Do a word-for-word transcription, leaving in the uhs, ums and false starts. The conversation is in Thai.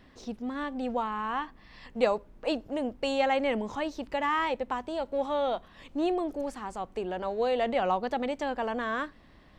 คิดมากดีวะเดี๋ยวอีกหนึ่งปีอะไรเนี่ยมึงค่อยคิดก็ได้ไปปาร์ตี้กับกูเหอะนี่มึงกูสาสอบติดแล้วนะเว้ยแล้วเดี๋ยวเราก็จะไม่ได้เจอกันแล้วนะ